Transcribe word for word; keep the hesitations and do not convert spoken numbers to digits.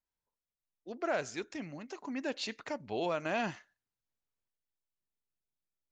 O Brasil tem muita comida típica boa, né?